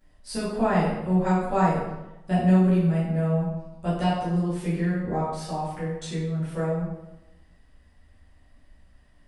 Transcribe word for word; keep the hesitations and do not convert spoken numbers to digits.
So quiet, oh how quiet, that nobody might know, but that the little figure rocked softer to and fro.